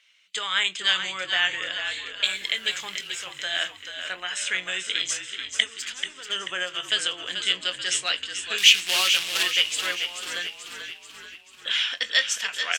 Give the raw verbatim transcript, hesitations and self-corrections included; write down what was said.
dying to know more about her, and in the context of the the last three movies, it was kind of a little bit of a fizzle in terms of just like who she was and what her backstory was, and it's tough, right?